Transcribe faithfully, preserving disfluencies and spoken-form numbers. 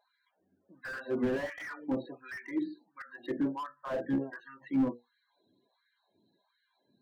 There are a variety of possibilities, but the checkerboard pattern has nothing of it.